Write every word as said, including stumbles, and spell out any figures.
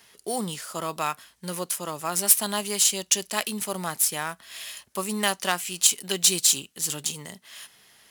u nich choroba nowotworowa, zastanawia się, czy ta informacja powinna trafić do dzieci z rodziny.